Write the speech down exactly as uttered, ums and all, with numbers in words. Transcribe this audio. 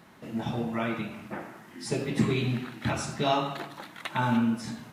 in the home riding. So between Casgar and